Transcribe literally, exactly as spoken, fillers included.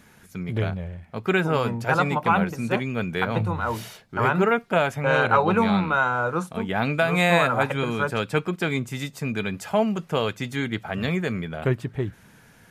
습니까? 어, 그래서 자신 있게 말씀드린 건데요. 왜 그럴까 생각을 해보면 어, 양당의 아주 저 적극적인 지지층들은 처음부터 지지율이 반영이 됩니다. 결집해 있.